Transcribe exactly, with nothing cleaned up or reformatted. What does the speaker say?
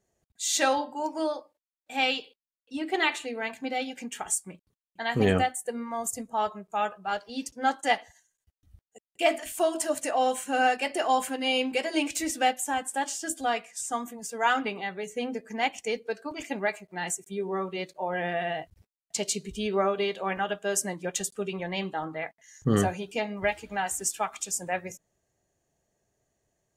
show Google, hey, you can actually rank me there, you can trust me. And I think yeah. that's the most important part about E A T, not the get a photo of the author, get the author name, get a link to his websites. That's just like something surrounding everything to connect it. But Google can recognize if you wrote it or uh, ChatGPT wrote it or another person and you're just putting your name down there. Hmm. So he can recognize the structures and everything.